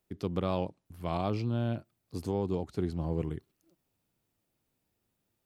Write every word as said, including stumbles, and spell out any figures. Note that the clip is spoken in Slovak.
to bral vážne z dôvodov, o ktorých sme hovorili.